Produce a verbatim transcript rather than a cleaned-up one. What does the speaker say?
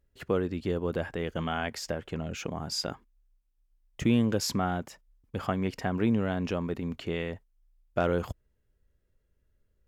یک بار دیگه با ده دقیقه مکس در کنار شما هستم. توی این قسمت میخوایم یک تمرینی رو انجام بدیم که برای